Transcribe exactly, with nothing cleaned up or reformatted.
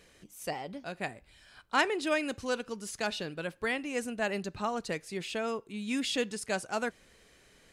said. Okay. I'm enjoying the political discussion, but if Brandy isn't that into politics, your show, you should discuss other...